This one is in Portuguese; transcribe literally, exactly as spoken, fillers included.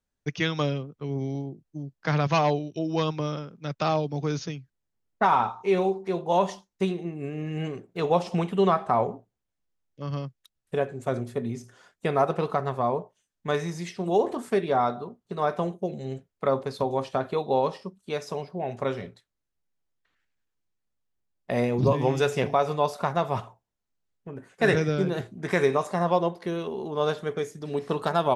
Que ama o, o carnaval ou ama Natal, uma coisa assim. Tá, eu, eu gosto. Tem, hum, eu gosto muito do Natal. Aham. Feriado que me faz muito feliz. Tenho nada pelo carnaval. Mas existe um outro feriado que não é tão comum para o pessoal gostar que eu gosto, que é São João pra gente. É, o no- vamos dizer Sim, assim, é sim. quase o nosso carnaval. Quer É dizer, verdade. quer dizer, nosso carnaval não, porque o Nordeste é conhecido muito pelo carnaval.